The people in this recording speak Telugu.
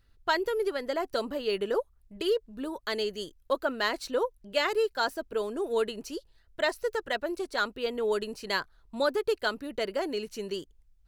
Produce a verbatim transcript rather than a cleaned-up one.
పంతొమ్మిది వందల తొంభై ఏడులో, డీప్ బ్లూ అనేది ఒక మ్యాచ్లో గ్యారీ కాస్పరోవ్ను ఓడించి ప్రస్తుత ప్రపంచ ఛాంపియన్ను ఓడించిన మొదటి కంప్యూటర్గా నిలిచింది.